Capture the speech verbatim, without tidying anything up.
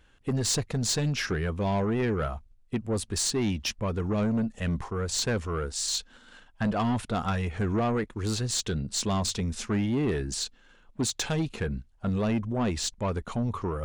In the second century of our era, it was besieged by the Roman Emperor Severus, and after a heroic resistance lasting three years, was taken and laid waste by the conqueror